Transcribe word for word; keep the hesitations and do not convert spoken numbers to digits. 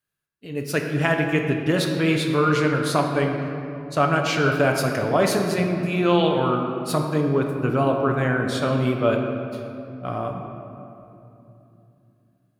And it's like you had to get the disc-based version or something. So I'm not sure if that's like a licensing deal or something with the developer there and Sony, but um,